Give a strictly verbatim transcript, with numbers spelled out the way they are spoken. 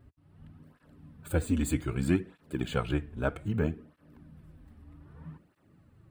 Facile et sécurisé, téléchargez l'app eBay.